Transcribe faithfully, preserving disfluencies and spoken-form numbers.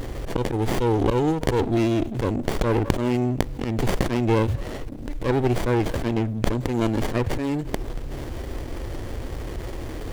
felt it was so low, but we then started playing and just kind of, everybody started kind of jumping on this hype train.